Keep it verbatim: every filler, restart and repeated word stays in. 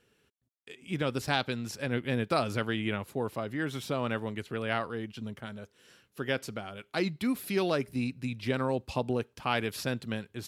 you know, this happens, and it, and it does every, you know, four or five years or so, and everyone gets really outraged and then kind of forgets about it. I do feel like the the general public tide of sentiment is